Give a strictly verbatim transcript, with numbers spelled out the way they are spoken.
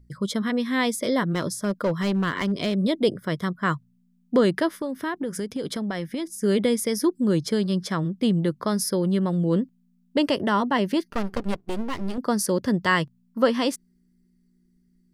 không hai hai sẽ là mẹo soi cầu hay mà anh em nhất định phải tham khảo. Bởi các phương pháp được giới thiệu trong bài viết dưới đây sẽ giúp người chơi nhanh chóng tìm được con số như mong muốn. Bên cạnh đó, bài viết còn cập nhật đến bạn những con số thần tài. Vậy hãy